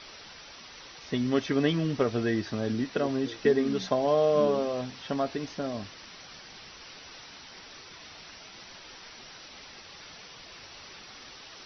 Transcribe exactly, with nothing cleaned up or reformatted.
sem motivo nenhum pra fazer isso, né? Literalmente querendo só chamar atenção.